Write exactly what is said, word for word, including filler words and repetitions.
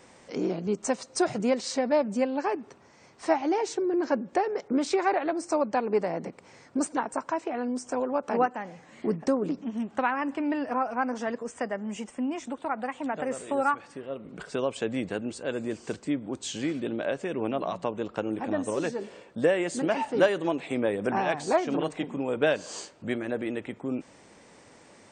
يعني التفتح ديال الشباب ديال الغد. فعلاش من غدا ماشي غير على مستوى الدار البيضاء هذاك مصنع ثقافي على المستوى الوطني الوطني والدولي. طبعا غنكمل غنرجع لك استاذ عبد المجيد فنيش. دكتور عبد الرحيم عطري الصوره غير باقتضاب شديد. هذه المساله ديال الترتيب والتسجيل ديال المآثر وهنا الاعطاب ديال القانون اللي كنهضروا عليه لا يسمح لا يضمن الحمايه بل بالعكس آه شي مرات كيكون وبال بمعنى بان كيكون